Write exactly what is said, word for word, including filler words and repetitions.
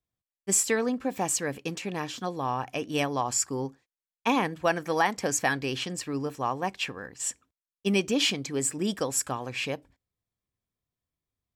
the Sterling Professor of International Law at Yale Law School, and one of the Lantos Foundation's Rule of Law lecturers. In addition to his legal scholarship,